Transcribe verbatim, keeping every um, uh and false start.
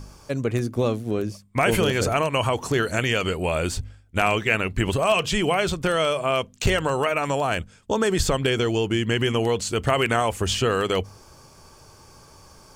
And but his glove was. My feeling is I don't know how clear any of it was. Now, again, people say, oh, gee, why isn't there a, a camera right on the line? Well, maybe someday there will be. Maybe in the world, probably now for sure, they'll